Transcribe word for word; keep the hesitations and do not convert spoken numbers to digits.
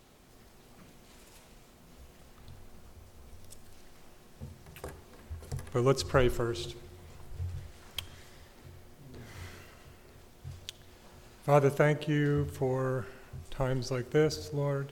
But let's pray first. Father, thank you for times like this, Lord.